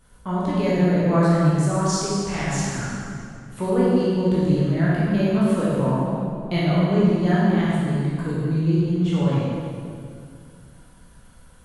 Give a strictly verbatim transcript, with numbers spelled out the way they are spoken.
Altogether, it was an exhaustive pastime, fully equal to the American game of football, and only the young athlete could really enjoy it.